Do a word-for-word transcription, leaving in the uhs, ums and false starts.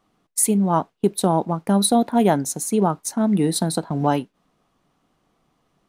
煽惑、協助或教唆他人實施或參與上述行為。